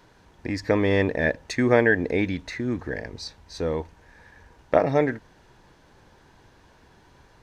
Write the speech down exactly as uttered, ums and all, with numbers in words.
These come in at two hundred eighty-two grams, so about one hundred